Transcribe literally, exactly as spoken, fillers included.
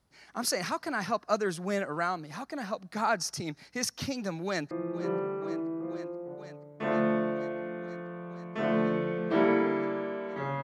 I'm saying, how can I help others win around me? How can I help God's team, his kingdom win? Win, win, win, win, win, win, win, win.